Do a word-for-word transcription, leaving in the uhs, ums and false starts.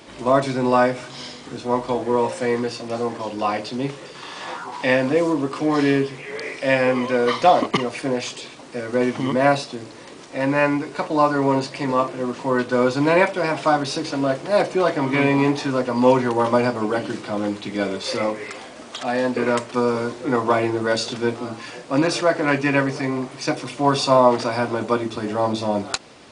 Larger Than Life. There's one called World Famous, another one called Lie to Me. And they were recorded and uh, done, you know, finished, uh, ready to be mastered. And then a couple other ones came up and I recorded those. And then after I have five or six, I'm like, eh, I feel like I'm getting into like a mode here where I might have a record coming together. So I ended up, uh, you know, writing the rest of it. And on this record, I did everything except for four songs. I had my buddy play drums on.